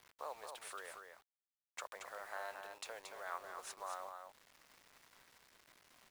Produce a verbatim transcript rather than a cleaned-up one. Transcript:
Well, Mister Freer, dropping her hand and turning round with a smile.